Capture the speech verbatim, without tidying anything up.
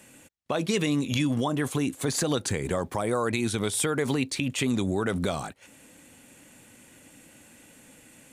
By giving, you wonderfully facilitate our priorities of assertively teaching the Word of God.